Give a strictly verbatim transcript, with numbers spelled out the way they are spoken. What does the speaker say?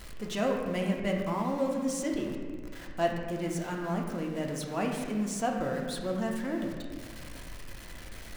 The joke may have been all over the city, but it is unlikely that his wife in the suburbs will have heard it.